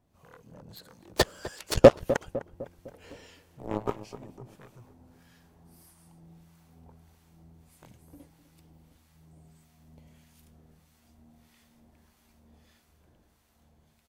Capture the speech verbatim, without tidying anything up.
Oh man, this is gonna be a tough one.